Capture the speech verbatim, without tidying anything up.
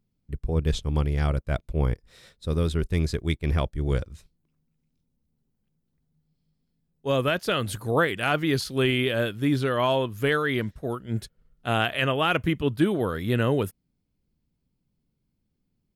to pull additional money out at that point. So those are things that we can help you with. Well, that sounds great. Obviously, uh, these are all very important, uh, and a lot of people do worry, you know, with